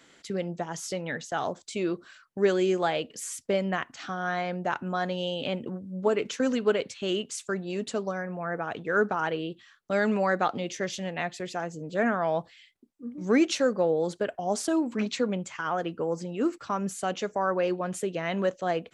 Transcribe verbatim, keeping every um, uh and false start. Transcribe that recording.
to invest in yourself, to really like spend that time, that money, and what it truly, what it takes for you to learn more about your body, learn more about nutrition and exercise in general, reach your goals, but also reach your mentality goals. And you've come such a far way once again with like